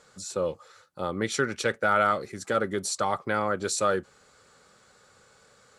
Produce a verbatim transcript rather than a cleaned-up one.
So uh, make sure to check that out. He's got a good stock now. I just saw he